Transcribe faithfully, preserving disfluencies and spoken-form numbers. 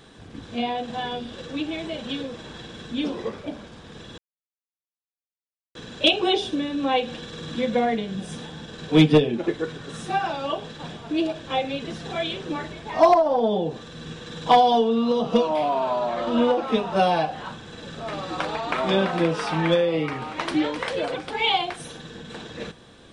And um, we hear that you, you, Englishmen like your gardens. We do. So, we, I made this for you, Market House. Oh! Oh, look! Oh. Look at that! Oh. Goodness me! Now that he's a prince,